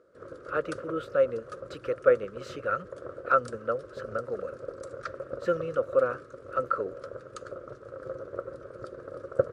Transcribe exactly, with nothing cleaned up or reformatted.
आदिपुरुष नायनो टिकेट बायनायनि सिगां आं नोंनाव सोंनांगौमोन। जोंनि नखरा आंखौ